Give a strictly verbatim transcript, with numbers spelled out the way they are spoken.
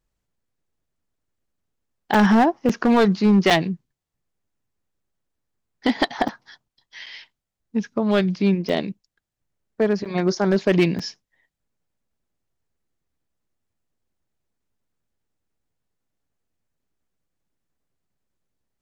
Ajá, es como el yin yang. Es como el yin yang. Pero sí me gustan los felinos.